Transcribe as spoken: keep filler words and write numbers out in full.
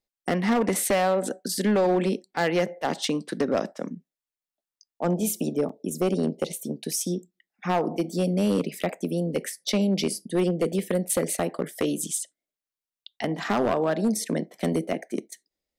and how the cells slowly are reattaching to the bottom. On this video, it's very interesting to see how the D N A refractive index changes during the different cell cycle phases, and how our instrument can detect it.